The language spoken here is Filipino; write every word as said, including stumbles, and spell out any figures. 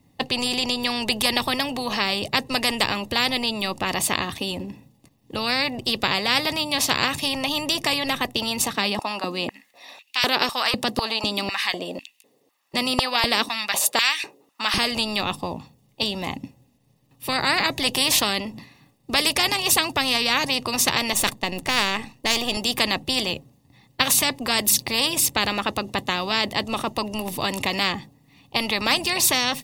Pinili ninyong bigyan ako ng buhay at maganda ang plano ninyo para sa akin. Lord, ipaalala ninyo sa akin na hindi kayo nakatingin sa kaya kong gawin, para ako ay patuloy ninyong mahalin. Naniniwala akong basta, mahal ninyo ako. Amen. For our application, balikan ang isang pangyayari kung saan nasaktan ka dahil hindi ka napili. Accept God's grace para makapagpatawad at makapag-move on ka na. And remind yourself